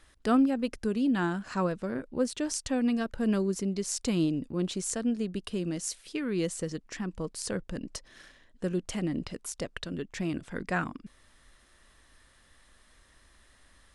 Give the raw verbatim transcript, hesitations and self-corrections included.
Doña Victorina, however, was just turning up her nose in disdain when she suddenly became as furious as a trampled serpent. The lieutenant had stepped on the train of her gown.